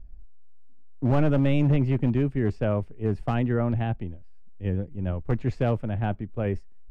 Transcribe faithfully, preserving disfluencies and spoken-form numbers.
one of the main things you can do for yourself is find your own happiness. You know, put yourself in a happy place.